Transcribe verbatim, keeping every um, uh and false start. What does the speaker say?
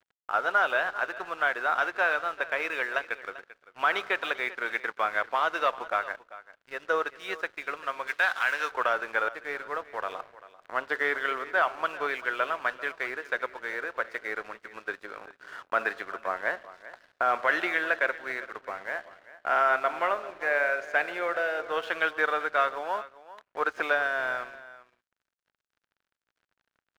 அதனால அதுக்கு முன்னாடிதான் அதுக்காக தான் அந்த கயிறுகள்லாம் கட்டுறது. மணிக்கட்டுல கயிற்று கட்டிருப்பாங்க பாதுகாப்புக்காக. எந்த ஒரு தீய சக்திகளும் நம்ம கிட்ட அணுகக்கூடாதுங்கிறது கயிறு கூட போடலாம். மஞ்சள் கயிறுகள் வந்து அம்மன் கோயில்கள்ல எல்லாம் மஞ்சள் கயிறு, சிகப்பு கயிறு, பச்சை கயிறு முன்னிச்சு முந்திரிச்சு மந்திரிச்சு கொடுப்பாங்க. பள்ளிகள்ல கருப்பு கயிறு கொடுப்பாங்க. ஆஹ் நம்மளும் சனியோட தோஷங்கள் தீர்றதுக்காகவும் ஒரு சில